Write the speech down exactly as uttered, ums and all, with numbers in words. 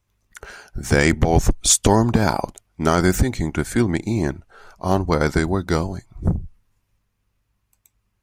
They both stormed out, neither thinking to fill me in on where they were going.